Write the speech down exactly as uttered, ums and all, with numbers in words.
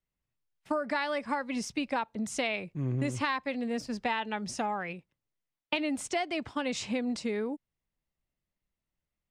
for a guy like Harvey to speak up and say, mm-hmm. this happened and this was bad and I'm sorry. And instead they punish him too.